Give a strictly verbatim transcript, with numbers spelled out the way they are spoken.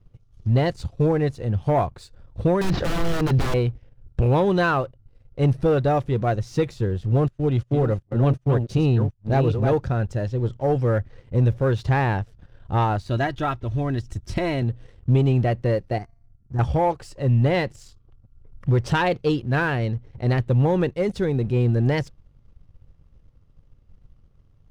Nets, Hornets, and Hawks. Hornets early in the day, blown out in Philadelphia by the Sixers, one forty-four to one fourteen. That was no contest. It was over in the first half. Uh, so that dropped the Hornets to ten, meaning that the, the, the Hawks and Nets were tied eight nine, and at the moment entering the game, the Nets